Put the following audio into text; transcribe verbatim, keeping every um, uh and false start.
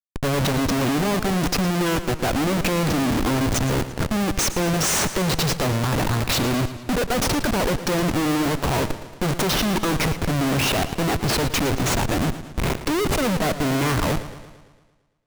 and doing welcome teamwork, we've got makers and on-site clinic space. There's just a lot of action. But let's talk about what Dan and Neil called physician entrepreneurship in episode two of the seven. Dan said that now,